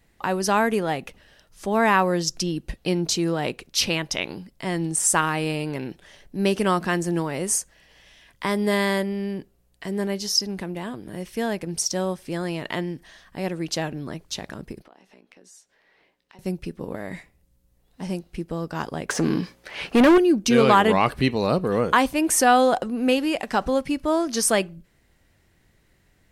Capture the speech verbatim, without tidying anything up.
I was already like four hours deep into like chanting and sighing and making all kinds of noise. And then and then I just didn't come down. I feel like I'm still feeling it. And I got to reach out and like check on people, I think, because I think people were, I think people got like some, you know, when you do They're a like lot of rock people up or what? I think so. Maybe a couple of people just like